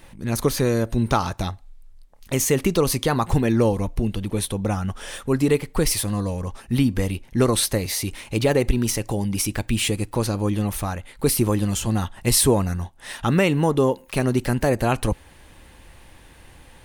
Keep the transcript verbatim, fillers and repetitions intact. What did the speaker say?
nella scorsa puntata. E se il titolo si chiama come loro, appunto, di questo brano, vuol dire che questi sono loro, liberi, loro stessi, e già dai primi secondi si capisce che cosa vogliono fare. Questi vogliono suonare, e suonano. A me il modo che hanno di cantare, tra l'altro,